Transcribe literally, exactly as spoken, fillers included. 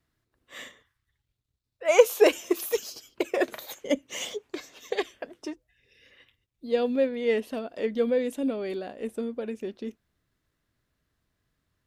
Ese, sí, ese. Yo yo me vi esa, eh, yo me vi esa novela, eso me pareció chis